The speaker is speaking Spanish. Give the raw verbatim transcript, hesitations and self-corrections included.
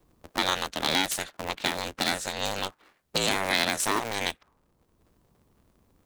de la naturaleza, como quien empieza en uno, y a regresar, mire,